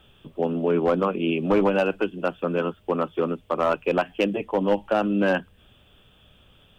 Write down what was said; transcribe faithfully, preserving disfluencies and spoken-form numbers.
Japón muy bueno y muy buena representación de las Cuatro Naciones para que la gente conozcan uh,